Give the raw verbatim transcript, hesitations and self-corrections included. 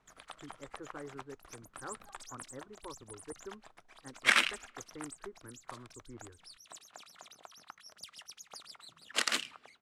He exercises it himself on every possible victim and expects the same treatment from his superiors.